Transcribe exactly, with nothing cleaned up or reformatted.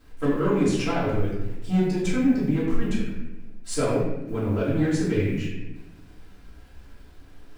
From earliest childhood, he had determined to be a preacher. So, when eleven years of age,